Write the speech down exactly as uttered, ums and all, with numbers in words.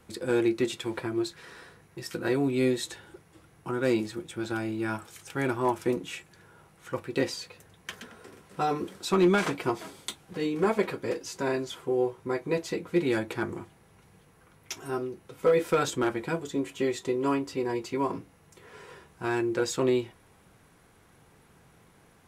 these early digital cameras is that they all used one of these, which was a uh, three and a half inch floppy disk. Um, Sony Mavica. The Mavica bit stands for magnetic video camera. Um, the very first Mavica was introduced in nineteen eighty-one, and uh, Sony